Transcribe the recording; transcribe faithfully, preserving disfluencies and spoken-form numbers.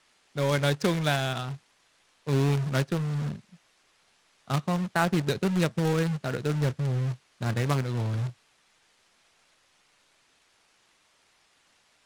Rồi, nói chung là ừ, nói chung à, không, tao thì đợi tốt nghiệp thôi, tao đợi tốt nghiệp thôi, là lấy bằng được rồi.